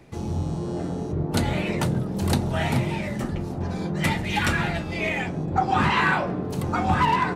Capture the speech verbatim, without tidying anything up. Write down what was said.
Please, please, let me out of here! I want out! I want out!